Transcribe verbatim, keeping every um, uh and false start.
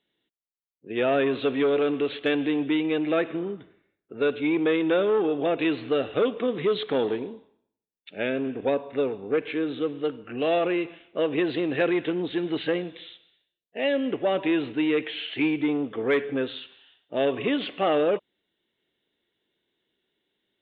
the eyes of your understanding being enlightened, that ye may know what is the hope of his calling, and what the riches of the glory of his inheritance in the saints, and what is the exceeding greatness of his power